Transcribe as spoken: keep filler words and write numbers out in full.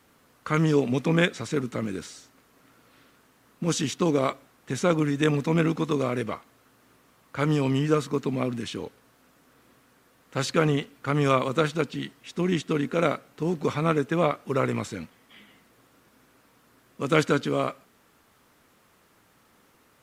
神を求めさせるためです。もし人が手探りで求めることがあれば、神を見出すこともあるでしょう。確かに神は私たち一人一人から遠く離れてはおられません。私たちは